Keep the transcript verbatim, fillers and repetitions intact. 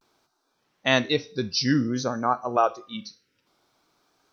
And if the Jews are not allowed to eat